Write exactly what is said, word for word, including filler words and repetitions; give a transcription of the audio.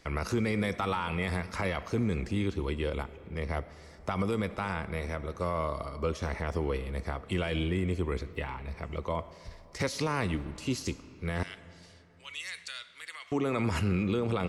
มาคือในในตารางนี้ฮะขยับขึ้นหนึ่งที่ก็ถือว่าเยอะละนะครับตามมาด้วย Meta นะครับแล้วก็ Berkshire Hathaway นะครับ Eli Lilly นี่คือบริษัทยานะครับแล้วก็ Tesla อยู่ที่สิบนะวันนี้จะไม่ได้มาพูดเรื่องน้ำมันเรื่องพลัง